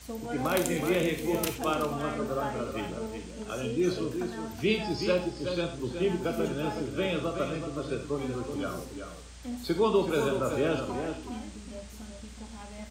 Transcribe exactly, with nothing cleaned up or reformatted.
que mais envia recursos para o Banco Federal de Brasília. Além disso, vinte e sete por cento do P I B catarinense vem exatamente do setor industrial. Segundo o presidente da Fiesp,